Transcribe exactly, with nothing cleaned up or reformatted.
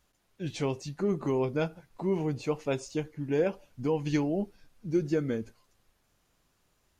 Chantico Corona couvre une surface circulaire d'environ de diamètre.